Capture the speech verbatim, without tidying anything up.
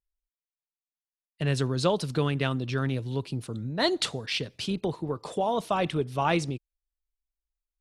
And as a result of going down the journey of looking for mentorship, people who were qualified to advise me,